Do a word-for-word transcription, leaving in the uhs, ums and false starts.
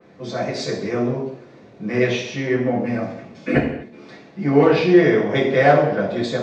nos a recebê-lo neste momento. E hoje, eu reitero, já disse